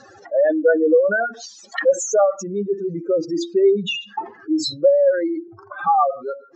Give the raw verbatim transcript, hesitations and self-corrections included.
I am Daniel Ona. Let's start immediately because this page is very hard